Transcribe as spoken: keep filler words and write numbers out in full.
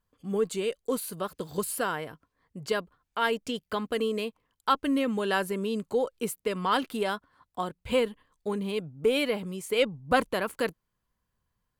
مجھے اس وقت غصہ آیا جب آئی ٹی کمپنی نے اپنے ملازمین کو استعمال کیا اور پھر انہیں بے رحمی سے برطرف کر دیا۔